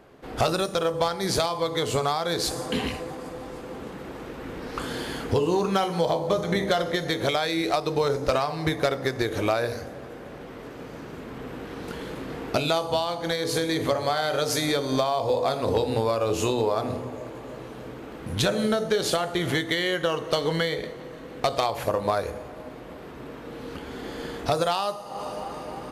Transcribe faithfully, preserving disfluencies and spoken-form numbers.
हजरत रब्बानी साहब के सुना रहे से हुजूर नाल मोहब्बत भी करके दिखलाई, अदब व एहतराम भी करके दिखलाए। अल्लाह पाक ने इसलिए फरमाया रज़ी अल्लाह अन्हुम व रज़ू अन, जन्नत दे सर्टिफिकेट और तगमे अता फरमाए। हजरात